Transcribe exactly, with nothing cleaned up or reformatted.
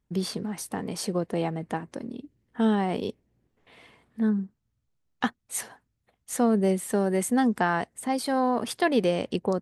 旅しましたね。仕事辞めた後に。はい。なん、あ、そう、そうです、そうです。なんか、最初、一人で行こう